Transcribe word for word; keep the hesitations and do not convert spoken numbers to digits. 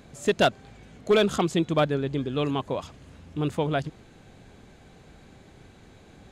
Sittat ku leen xam Sëñ Tuubaa dina la dimbali loolu maa ko wax man foofu laa ci